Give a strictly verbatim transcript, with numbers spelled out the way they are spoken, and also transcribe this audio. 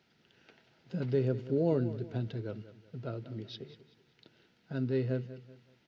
that they have warned the Pentagon about the museum, and they have